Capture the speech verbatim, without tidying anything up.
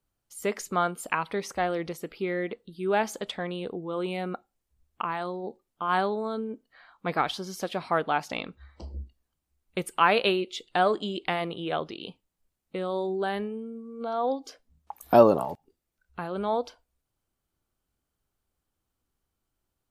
Six months after Skylar disappeared, U S Attorney William Isle, Islen, oh my gosh, this is such a hard last name. It's I H L E N E L D. Ilenald? Ilenald. Ilenald?